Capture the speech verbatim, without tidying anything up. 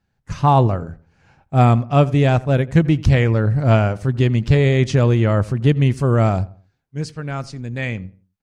Collar um, of the Athletic. Could be Kaler. Uh, forgive me, K H L E R. Forgive me for uh, mispronouncing the name.